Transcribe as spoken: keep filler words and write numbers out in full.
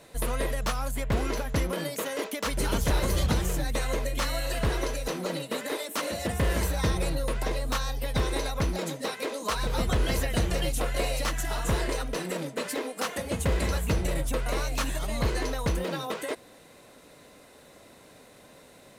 सोने दे बाल से फूल का टेबल नहीं सर के पीछे बादशाह क्या बोलते क्या बोलते क्या बोलते कंपनी की दे फिर से आगे में उठा के मार के डाले लवंडा चुन जाके तू वार में बनने से डरते नहीं छोटे हमारे हम करते नहीं पीछे मुंह करते नहीं छोटे बस गिनते नहीं छोटे हम मैदान में उतरे ना होते